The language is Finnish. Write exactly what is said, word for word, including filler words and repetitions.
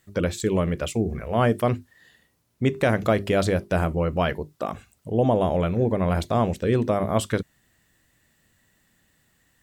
ajattele silloin, mitä suuhun laitan. Mitkähän kaikki asiat tähän voi vaikuttaa. Lomalla olen ulkona lähes aamusta iltaan.